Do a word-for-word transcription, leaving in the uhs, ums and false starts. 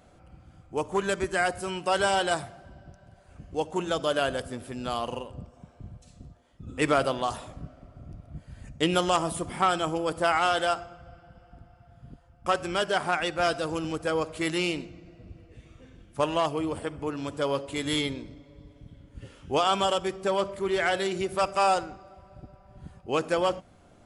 وكل بدعة ضلالة وكل ضلالة في النار. عباد الله، إن الله سبحانه وتعالى قد مدح عباده المتوكلين، فالله يحب المتوكلين، وأمر بالتوكل عليه فقال: وتوكل